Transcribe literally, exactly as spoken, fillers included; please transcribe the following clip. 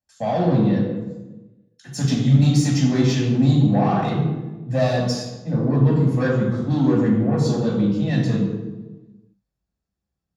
following it, it's such a unique situation league-wide that, you know, we're looking for every clue, every morsel that we can to